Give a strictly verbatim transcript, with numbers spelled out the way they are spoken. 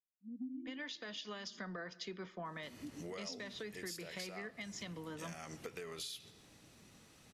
Interspecialized from birth to perform it, well, especially through behavior and symbolism. Um, but there was